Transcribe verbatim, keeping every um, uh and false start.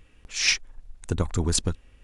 "Shh," the doctor whispered.